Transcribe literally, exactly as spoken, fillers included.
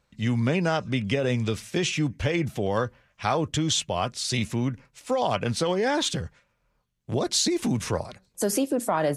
You may not be getting the fish you paid for. How to spot seafood fraud. And so he asked her, what's seafood fraud? So seafood fraud is